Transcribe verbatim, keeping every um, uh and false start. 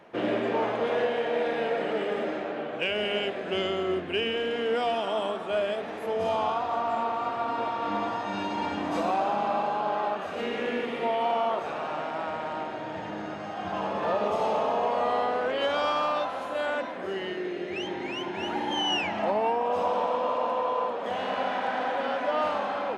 Les plus brillants étoiles.